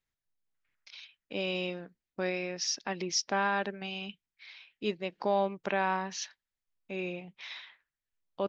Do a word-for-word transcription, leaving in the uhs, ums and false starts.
eh, pues alistarme, ir de compras, eh, o